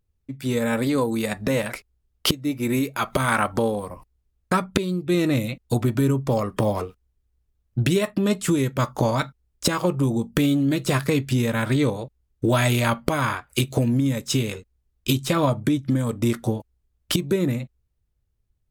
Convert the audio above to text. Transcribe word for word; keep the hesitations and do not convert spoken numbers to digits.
pyera aryo wiye adek ki digri apar aboro. Ka piny bene obebedo pol pol. Byek me chwe pa kot chako duogo piny me chake i pyera aryo wa i apar i kom mia acel i cawa abic me odiko. Ki bene